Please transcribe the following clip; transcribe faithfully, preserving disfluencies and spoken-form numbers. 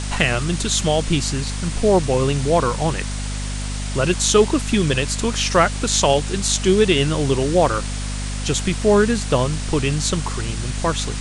ham into small pieces and pour boiling water on it. Let it soak a few minutes to extract the salt and stew it in a little water. Just before it is done, put in some cream and parsley.